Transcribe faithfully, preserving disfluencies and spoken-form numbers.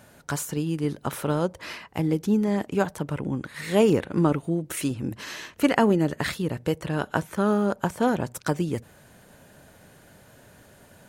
قسري للأفراد الذين يعتبرون غير مرغوب فيهم. في الآونة الأخيرة بيترا أثارت قضية